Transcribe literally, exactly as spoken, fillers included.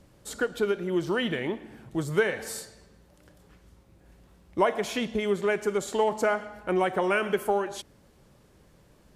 scripture that he was reading was this. Like a sheep he was led to the slaughter, and like a lamb before its